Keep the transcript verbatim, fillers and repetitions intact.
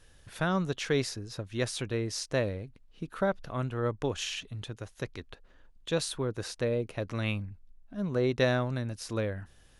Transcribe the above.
Found the traces of yesterday's stag, he crept under a bush into the thicket, just where the stag had lain, and lay down in its lair.